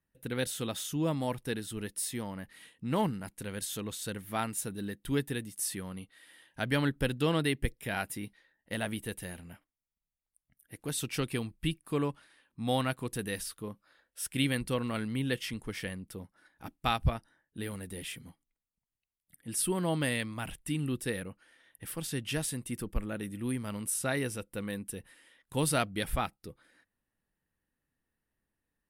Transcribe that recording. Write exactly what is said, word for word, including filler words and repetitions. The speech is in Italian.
attraverso la sua morte e resurrezione, non attraverso l'osservanza delle tue tradizioni, abbiamo il perdono dei peccati e la vita eterna. E questo ciò che un piccolo monaco tedesco scrive intorno al millecinquecento a Papa Leone decimo. Il suo nome è Martin Lutero e forse hai già sentito parlare di lui, ma non sai esattamente cosa abbia fatto.